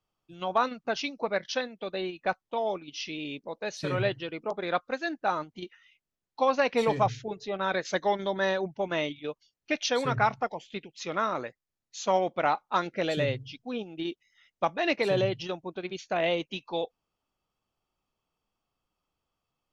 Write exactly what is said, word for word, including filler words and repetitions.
il novantacinque per cento dei cattolici potessero sì, eleggere i propri rappresentanti, cos'è che lo fa sì, funzionare secondo me un po' meglio? Che c'è una sì, carta costituzionale sopra anche le sì, leggi, quindi va bene che le sì, leggi da un punto di vista etico